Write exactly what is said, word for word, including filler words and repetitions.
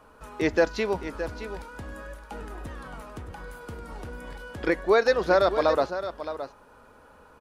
este archivo, este archivo. Recuerden usar las palabras, palabras.